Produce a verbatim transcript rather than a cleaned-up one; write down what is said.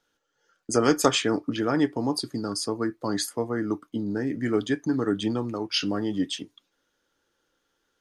Zaleca się udzielanie pomocy finansowej, państwowej lub innej, wielodzietnym rodzinom na utrzymanie dzieci